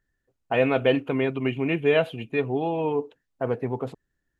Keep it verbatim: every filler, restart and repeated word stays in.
A Annabelle também é do mesmo universo, de terror. Aí vai ter Invocação